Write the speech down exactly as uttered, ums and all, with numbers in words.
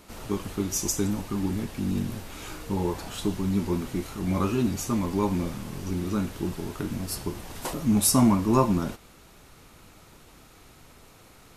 который находится в состоянии алкогольного опьянения, вот, чтобы не было никаких морожений, самое главное замерзание плода локального исхода. Но самое главное